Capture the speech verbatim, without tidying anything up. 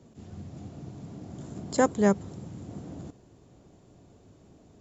тяп ляп